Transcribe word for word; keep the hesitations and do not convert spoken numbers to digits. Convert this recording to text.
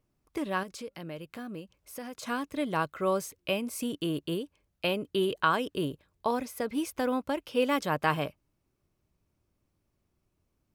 संयुक्त राज्य अमेरिका में सहछात्र lacrosse N C A A, N A आई ए और सभी स्तरों पर खेला जाता है।